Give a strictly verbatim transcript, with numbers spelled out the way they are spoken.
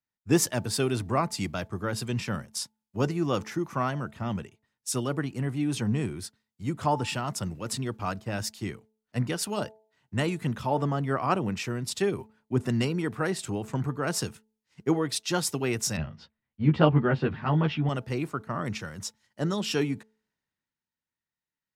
This episode is brought to you by Progressive Insurance. Whether you love true crime or comedy, celebrity interviews or news, you call the shots on what's in your podcast queue. And guess what? Now you can call them on your auto insurance too with the Name Your Price tool from Progressive. It works just the way it sounds. You tell Progressive how much you want to pay for car insurance, and they'll show you.